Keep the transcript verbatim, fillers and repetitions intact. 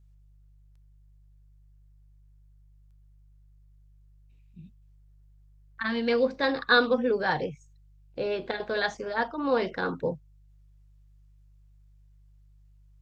A mí me gustan ambos lugares, eh, tanto la ciudad como el campo.